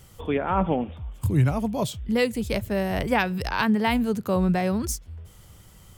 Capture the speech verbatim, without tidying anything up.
Goedenavond. Goedenavond, Bas. Leuk dat je even ja, aan de lijn wilde komen bij ons.